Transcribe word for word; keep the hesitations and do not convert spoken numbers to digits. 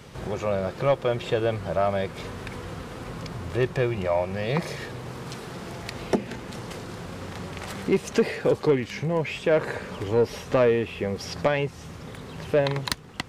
Ułożone na kropem, siedem ramek wypełnionych. I w tych okolicznościach rozstaje się z Państwem